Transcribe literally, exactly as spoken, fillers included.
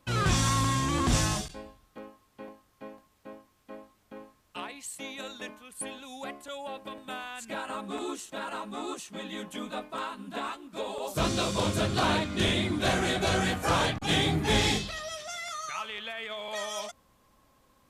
I see a little silhouette of a man. Scaramouche, Scaramouche, will you do the fandango? Thunderbolts and lightning, very, very frightening me. Galileo.